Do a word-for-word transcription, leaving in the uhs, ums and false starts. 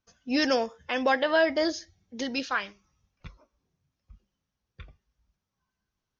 You know, and whatever it is, it'll be fine.